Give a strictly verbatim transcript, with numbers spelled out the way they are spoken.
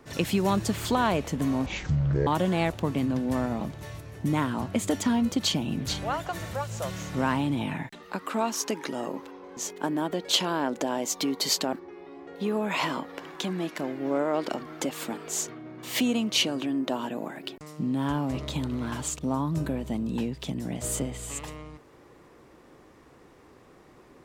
If you want to fly to the most modern airport in the world, now is the time to change. Welcome to Brussels. Ryanair. Across the globe, another child dies due to start. Your help can make a world of difference. feeding children dot org. Now it can last longer than you can resist.